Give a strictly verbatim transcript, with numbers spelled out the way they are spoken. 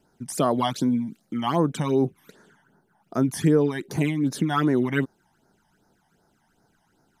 start watching Naruto until it came to Toonami or whatever.